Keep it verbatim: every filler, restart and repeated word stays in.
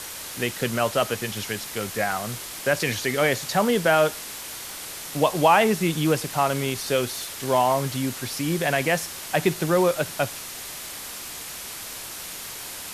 they could melt up if interest rates go down. That's interesting. Okay, so tell me about what, why is the U S economy so strong, do you perceive? And I guess I could throw a, a